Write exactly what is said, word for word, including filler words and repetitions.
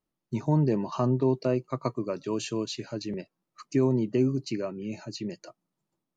日本でも半導体価格が上昇し始め、不況に出口が見え始めた